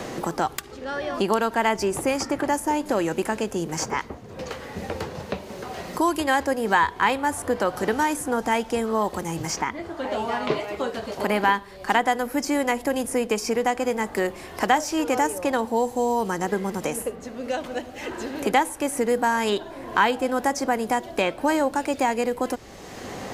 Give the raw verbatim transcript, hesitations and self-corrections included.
こと、日頃から実践してくださいと呼びかけていました。講義の後にはアイマスクと車椅子の体験を行いました。これは体の不自由な人について知るだけでなく、正しい手助けの方法を学ぶものです。手助けする場合、相手の立場に立って声をかけてあげること